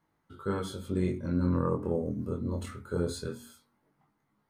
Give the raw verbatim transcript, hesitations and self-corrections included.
Recursively enumerable but not recursive.